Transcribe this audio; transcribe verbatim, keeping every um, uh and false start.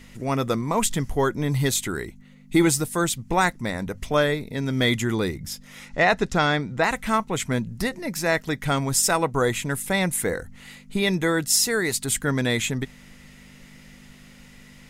one of the most important in history. He was the first black man to play in the major leagues. At the time, that accomplishment didn't exactly come with celebration or fanfare. He endured serious discrimination.